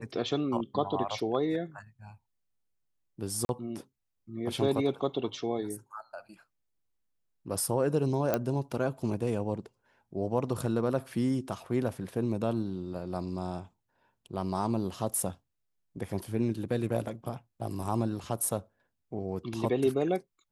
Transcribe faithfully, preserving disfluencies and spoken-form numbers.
عشان ما كترت اعرفش شوية. حاجة. مم. بالظبط. هي عشان تلاقي ديت خاطر كترت الناس شوية. تتعلق بيها. بس هو قدر ان هو يقدمها بطريقة كوميدية برضه. وبرضه خلي بالك في تحويلة في الفيلم ده ل- لما لما عمل الحادثة. ده كان في فيلم اللي بالي بالك بقى لما عمل الحادثة اللي واتحط بالي في. بالك.